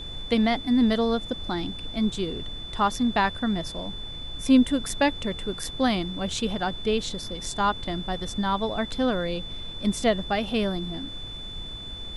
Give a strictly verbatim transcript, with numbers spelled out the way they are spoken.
They met in the middle of the plank, and Jude, tossing back her missile, seemed to expect her to explain why she had audaciously stopped him by this novel artillery instead of by hailing him.